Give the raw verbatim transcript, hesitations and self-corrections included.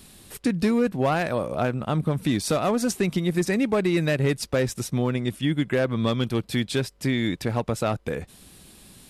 to do it? Why? I'm, I'm confused. So I was just thinking, if there's anybody in that headspace this morning, if you could grab a moment or two just to, to help us out there.